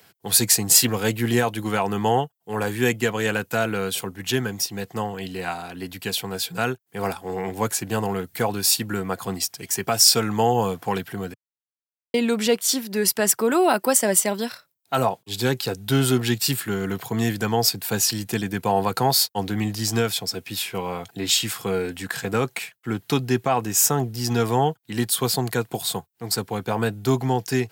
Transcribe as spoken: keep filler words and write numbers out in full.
On sait que c'est une cible régulière du gouvernement. On l'a vu avec Gabriel Attal sur le budget, même si maintenant il est à l'éducation nationale. Mais voilà, on voit que c'est bien dans le cœur de cible macroniste et que c'est pas seulement pour les plus modestes. Et l'objectif de Space Colo, à quoi ça va servir ? Alors, je dirais qu'il y a deux objectifs. Le, le premier, évidemment, c'est de faciliter les départs en vacances. En deux mille dix-neuf, si on s'appuie sur euh, les chiffres euh, du Crédoc, le taux de départ des cinq dix-neuf ans, il est de soixante-quatre pour cent. Donc ça pourrait permettre d'augmenter